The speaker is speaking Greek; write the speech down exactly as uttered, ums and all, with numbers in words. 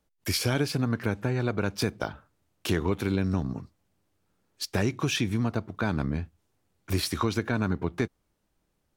Της άρεσε να με κρατάει αλαμπρατσέτα και εγώ τρελαινόμουν. Στα είκοσι βήματα που κάναμε, δυστυχώς δεν κάναμε ποτέ